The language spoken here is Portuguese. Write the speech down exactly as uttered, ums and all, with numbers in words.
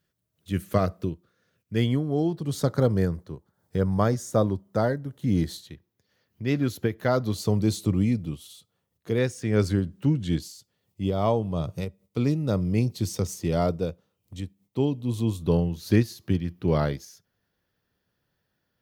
De fato, nenhum outro sacramento é mais salutar do que este. Nele os pecados são destruídos, crescem as virtudes e a alma é plenamente saciada de todos os dons espirituais.